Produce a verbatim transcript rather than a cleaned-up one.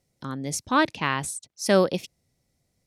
on this podcast. So if